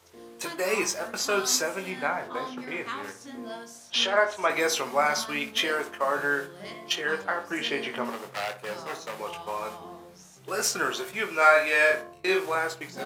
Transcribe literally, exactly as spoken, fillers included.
Today is episode seventy-nine. Thanks for being here. Shout out to my guests from last week, Cherith Carter. Cherith, I appreciate you coming on the podcast. It was so much fun. Listeners, if you have not yet, give last week's